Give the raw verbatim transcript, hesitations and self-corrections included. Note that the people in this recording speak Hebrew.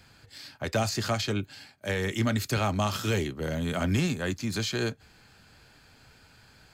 הייתה שיחה של אמא נפטרה, מה אחרי? ואני הייתי זה ש...